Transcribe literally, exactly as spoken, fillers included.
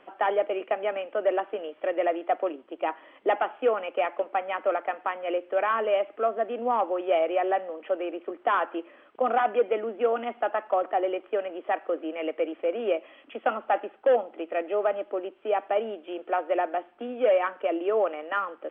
battaglia per il cambiamento della sinistra e della vita politica. La passione che ha accompagnato la campagna elettorale è esplosa di nuovo ieri all'annuncio dei risultati. Con rabbia e delusione è stata accolta l'elezione di Sarkozy nelle periferie. Ci sono stati scontri tra giovani e polizia a Parigi, in Place de la Bastille e anche a Lione, Nantes,